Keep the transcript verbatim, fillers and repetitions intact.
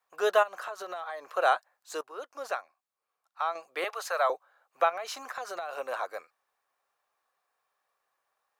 गोदान खाजोना आयेनफोरा जोबोद मोजां। आं बे बोसोराव बाङाइसिन खाजोना होनो हागोन।